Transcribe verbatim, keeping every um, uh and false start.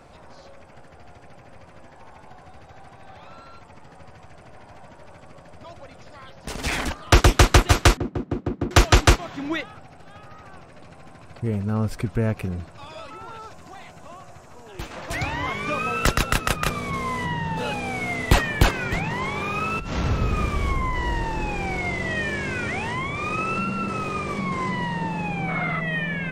Nobody tries to fucking with. Okay, now let's get back and